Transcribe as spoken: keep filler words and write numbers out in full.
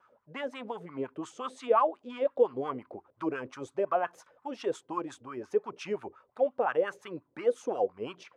desenvolvimento social e econômico. Durante os debates, os gestores do Executivo comparecem pessoalmente